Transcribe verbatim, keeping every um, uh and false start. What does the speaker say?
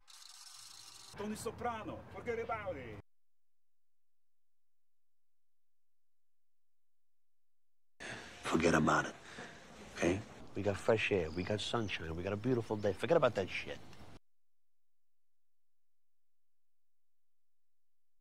Tony Soprano, forget about it. Forget about it, okay? We got fresh air, we got sunshine, we got a beautiful day. Forget about that shit.